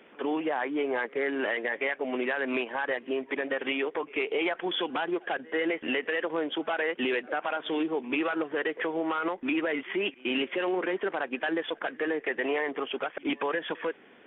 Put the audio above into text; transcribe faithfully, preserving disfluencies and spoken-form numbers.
patrulla ahí en aquel en aquella comunidad de Mijares, aquí en Pinar del Río, porque ella puso varios carteles, letreros en su pared: libertad para su hijo, vivan los derechos humanos, viva el sí, y le hicieron un registro para quitarle esos carteles que tenía dentro de su casa, y por eso fue